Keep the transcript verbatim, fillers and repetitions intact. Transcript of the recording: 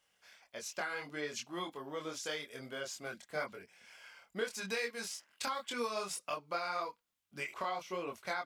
at Steinbridge Group, a real estate investment company. Mister Davis, talk to us about the Crossroad of Capital.